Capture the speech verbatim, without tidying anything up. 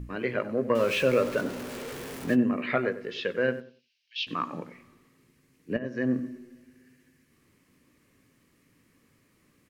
عليها مباشرة من مرحلة الشباب مش معقول. لازم